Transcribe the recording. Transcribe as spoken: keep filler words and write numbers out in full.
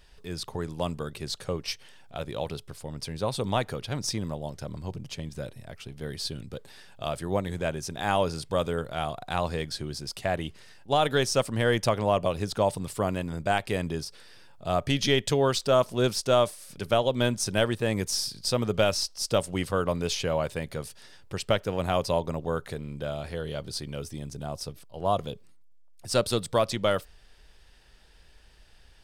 is Corey Lundberg, his coach out of the Altus Performance Center. He's also my coach. I haven't seen him in a long time. I'm hoping to change that actually very soon. But uh, if you're wondering who that is, and Al is his brother, Al, Al Higgs, who is his caddy. A lot of great stuff from Harry, talking a lot about his golf on the front end, and the back end is uh, P G A Tour stuff, live stuff, developments, and everything. It's some of the best stuff we've heard on this show, I think, of perspective on how it's all going to work. And uh, Harry obviously knows the ins and outs of a lot of it. This episode is brought to you by our